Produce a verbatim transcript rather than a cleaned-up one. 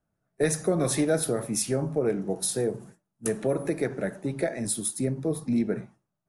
Es conocida su afición por el boxeo, deporte que practica en sus tiempos libre.